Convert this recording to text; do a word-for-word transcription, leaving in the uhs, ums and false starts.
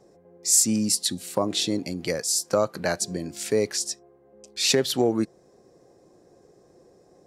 cease to function and get stuck. That's been fixed. Ships will return